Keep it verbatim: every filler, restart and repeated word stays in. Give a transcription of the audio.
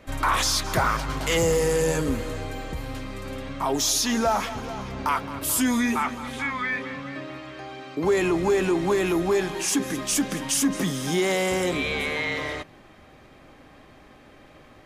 Ashka M Aushila Aksuri Well, well, well, well, trippy, trippy, trippy, yeah.